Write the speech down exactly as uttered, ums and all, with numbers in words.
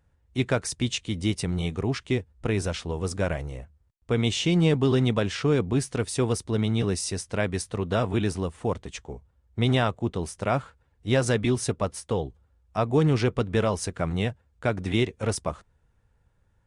И как спички детям не игрушки, произошло возгорание. Помещение было небольшое, быстро все воспламенилось, сестра без труда вылезла в форточку. Меня окутал страх, я забился под стол. Огонь уже подбирался ко мне, как дверь распахнулась.